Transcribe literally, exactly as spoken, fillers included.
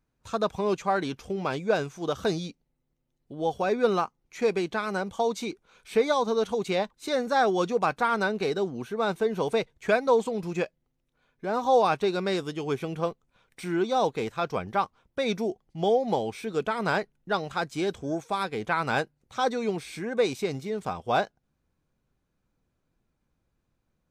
他的朋友圈里充满怨妇的恨意。我怀孕了，却被渣男抛弃，谁要他的臭钱？现在我就把渣男给的五十万分手费全都送出去。然后啊，这个妹子就会声称，只要给他转账，备注某某是个渣男，让他截图发给渣男，他就用十倍现金返还。